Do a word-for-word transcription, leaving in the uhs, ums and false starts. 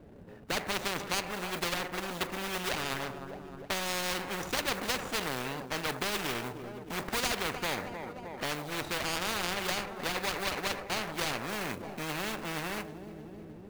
That person is talking to you directly, looking you in the eye, and instead of listening and obeying, you pull out your phone and you say, uh-huh, yeah, yeah, what, what, what, oh, yeah, mm, mm-hmm, mm-hmm.